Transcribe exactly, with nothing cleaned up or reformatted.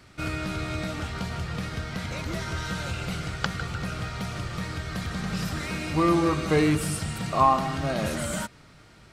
We were based on this.